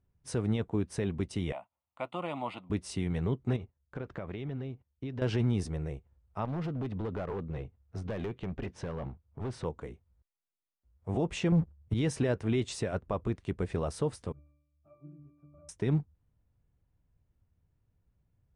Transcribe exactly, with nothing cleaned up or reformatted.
в некую цель бытия, которая может быть сиюминутной, кратковременной и даже низменной, а может быть благородной, с далеким прицелом, высокой. В общем, если отвлечься от попытки пофилософствовать, с тем,